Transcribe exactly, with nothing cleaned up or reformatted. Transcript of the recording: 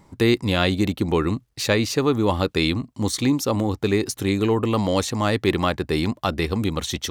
ത്തെ ന്യായീകരിക്കുമ്പോഴും ശൈശവവിവാഹത്തെയും മുസ്ലീം സമൂഹത്തിലെ സ്ത്രീകളോടുള്ള മോശമായ പെരുമാറ്റത്തെയും അദ്ദേഹം വിമർശിച്ചു.